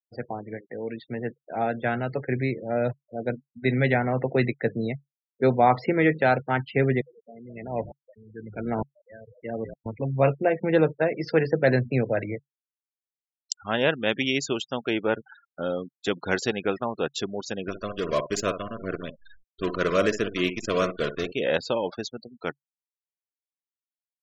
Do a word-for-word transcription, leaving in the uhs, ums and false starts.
से पाँच घंटे, और इसमें से आ, जाना तो फिर भी आ, अगर दिन में जाना हो तो कोई दिक्कत नहीं है। जो वापसी में जो चार पाँच छह बजे का टाइमिंग है ना ऑफिस टाइमिंग जो निकलना होता है यार, क्या बताऊं, मतलब वर्क लाइफ मुझे लगता है इस वजह से बैलेंस नहीं हो पा रही है। हाँ यार, मैं भी यही सोचता हूँ कई बार। अ, जब घर से निकलता हूँ तो अच्छे मूड से निकलता हूँ, जब वापस आता हूँ ना घर में, तो घर वाले सिर्फ एक ही सवाल करते हैं कि ऐसा ऑफिस में तुम कर